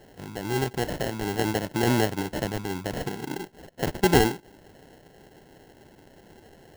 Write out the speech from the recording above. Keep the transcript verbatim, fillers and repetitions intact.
bennünket, ebben az emberek nem mernek eredőn belemenni.